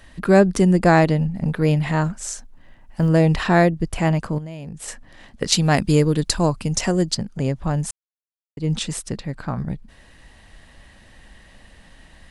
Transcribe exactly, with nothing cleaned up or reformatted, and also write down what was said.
grubbed in the garden and greenhouse, and learned hard botanical names, that she might be able to talk intelligently upon subjects that interested her comrade.